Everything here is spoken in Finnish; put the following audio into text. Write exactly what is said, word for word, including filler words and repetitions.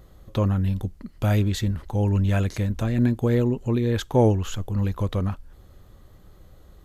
kotona niin kuin päivisin koulun jälkeen tai ennen kuin ei ollut, oli edes koulussa, kun oli kotona.